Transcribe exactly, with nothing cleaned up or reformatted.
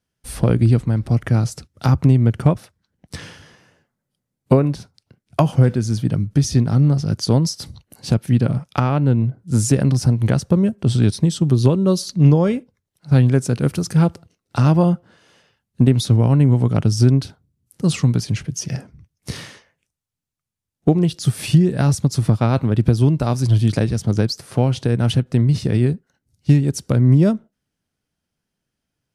Folge hier auf meinem Podcast Abnehmen mit Kopf. Und auch heute ist es wieder ein bisschen anders als sonst. Ich habe wieder A, einen sehr interessanten Gast bei mir. Das ist jetzt nicht so besonders neu. Das habe ich in letzter Zeit öfters gehabt. Aber in dem Surrounding, wo wir gerade sind, das ist schon ein bisschen speziell. Um nicht zu viel erstmal zu verraten, weil die Person darf sich natürlich gleich erstmal selbst vorstellen, aber ich habe den Michael hier jetzt bei mir.